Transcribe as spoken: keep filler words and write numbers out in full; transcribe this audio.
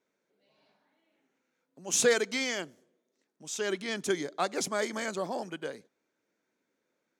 I'm going to say it again. I'm going to say it again to you. I guess my amens are home today.